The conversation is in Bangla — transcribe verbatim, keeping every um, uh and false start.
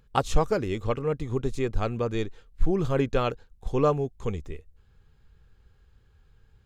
আজ সকালে ঘটনাটি ঘটেছে ধানবাদের ফুলহারিটাঁড় খোলামুখ খনিতে